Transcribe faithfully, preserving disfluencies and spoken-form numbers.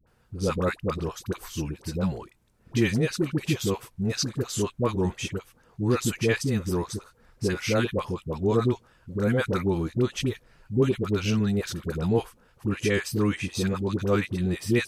забрать подростков с улицы домой. Через несколько часов несколько сот погромщиков, уже с участием взрослых, совершали поход по городу, громя торговые точки, были подожжены несколько домов, включая строящиеся на благотворительные средства